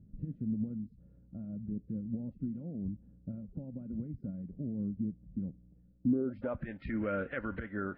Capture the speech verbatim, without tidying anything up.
the ones uh, that uh, Wall Street own, uh, fall by the wayside or get, you know, merged up into uh, ever bigger